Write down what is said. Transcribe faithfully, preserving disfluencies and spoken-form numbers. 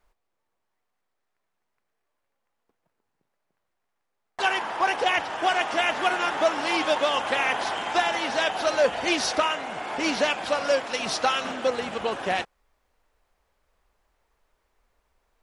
Got him! What a catch! What a catch! What an unbelievable catch! That is absolute. He's stunned. He's absolutely stunned. Unbelievable catch.